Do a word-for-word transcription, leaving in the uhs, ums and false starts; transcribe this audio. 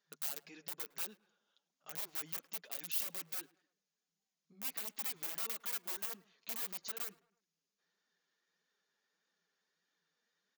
कारकिर्दीबद्दल आणि वैयक्तिक आयुष्याबद्दल मी काहीतरी वेडावाकडं बोलेन किंवा विचारेन.